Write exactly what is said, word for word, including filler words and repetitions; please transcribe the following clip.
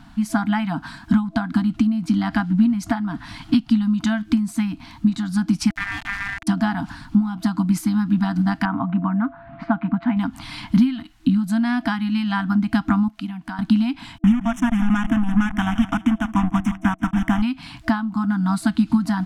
सर्लाही र रौतहट गरी तीनै जिल्लाका विभिन्न स्थानमा एक किलोमिटर तीन सय मिटर जति जग्गा र मुआब्जाको विषयमा विवाद हुँदा काम अघि बढ्न सकेको छैन। रेल योजना कार्यालय लालबन्दीका प्रमुख किरण कार्कीले यो वर्ष रेलमार्ग निर्माणका लागि अत्यन्त कम बजेट प्राप्त भएकाले काम गर्न नसकेको